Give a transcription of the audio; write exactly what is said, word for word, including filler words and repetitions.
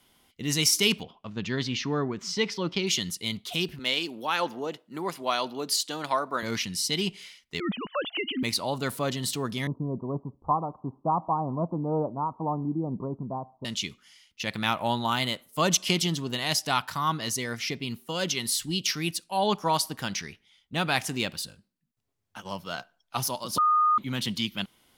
It is a staple of the Jersey Shore with six locations in Cape May, Wildwood, North Wildwood, Stone Harbor, and Ocean City. The Original Fudge Kitchen makes all of their fudge in store, guaranteeing delicious products. So stop by and let them know that Not For Long Media and Breaking Bad sent you. Check them out online at fudge kitchens with an S dot com, as they are shipping fudge and sweet treats all across the country. Now back to the episode. I love that. I saw, I saw you mentioned Deke, man.